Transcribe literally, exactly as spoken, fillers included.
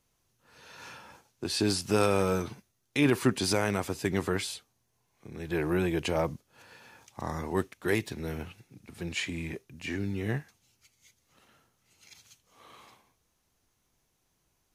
This is the Adafruit design off of Thingiverse, and they did a really good job. Uh, it worked great in the DaVinci Junior.